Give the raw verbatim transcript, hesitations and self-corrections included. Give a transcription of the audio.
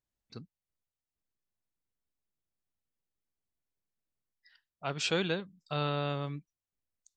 Abi şöyle, eee,